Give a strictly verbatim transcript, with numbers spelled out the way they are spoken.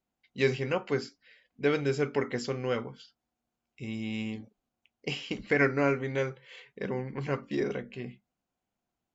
Y yo dije, no, pues deben de ser porque son nuevos. Y, y- pero no, al final era un- una piedra que,